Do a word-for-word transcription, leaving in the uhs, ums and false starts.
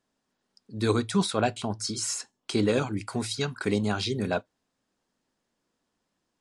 De retour sur l'Atlantis, Keller lui confirme que l'énergie ne l'a